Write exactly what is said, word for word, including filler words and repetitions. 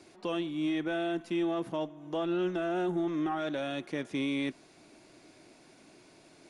الطيبات وفضلناهم على كثير